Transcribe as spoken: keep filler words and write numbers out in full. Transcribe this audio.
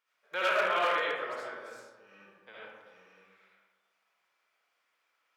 There's a lot of